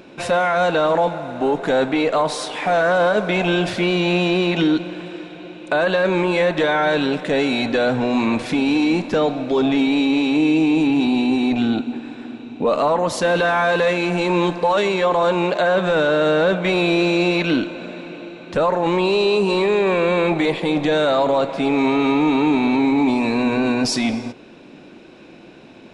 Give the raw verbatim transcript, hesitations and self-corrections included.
فعل ربك بأصحاب الفيل ألم يجعل كيدهم في تضليل وأرسل عليهم طيرا أبابيل ترميهم بحجارة من سجيل